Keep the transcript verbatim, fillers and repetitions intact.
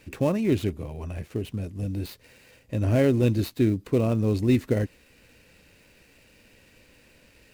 twenty years ago when I first met Lindis and hired Lindis to put on those leaf guards.